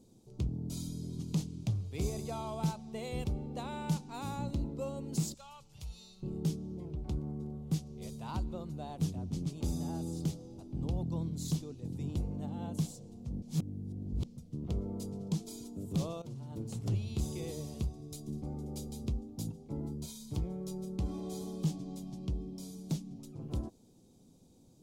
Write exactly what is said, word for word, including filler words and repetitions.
ber jag att detta album ska bli ett album värt att minnas, att någon skulle finnas för hans rike.